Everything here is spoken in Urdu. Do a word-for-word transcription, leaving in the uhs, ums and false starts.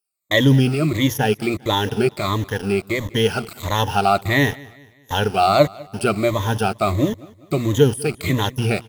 ایلومینیم ری سائیکلنگ پلانٹ میں کام کرنے کے بے حد خراب حالات ہیں۔ ہر بار جب میں وہاں جاتا ہوں تو مجھے اس سے گھن آتی ہے۔